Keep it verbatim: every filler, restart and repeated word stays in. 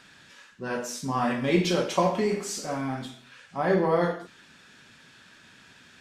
That's my major topics, and I worked